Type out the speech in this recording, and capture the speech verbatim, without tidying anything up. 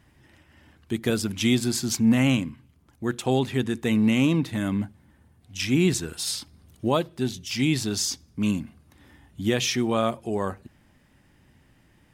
because of Jesus' name. We're told here that they named him Jesus. What does Jesus mean? Yeshua or